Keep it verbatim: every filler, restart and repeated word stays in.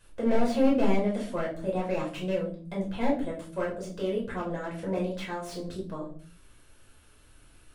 The military band of the fort played every afternoon, and the parapet of the fort was a daily promenade for many Charleston people.